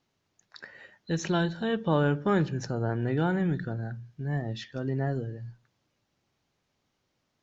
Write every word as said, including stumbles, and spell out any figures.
اسلایدهای پاورپوینت می سازم. نگاه نمی کنم. نه اشکالی نداره.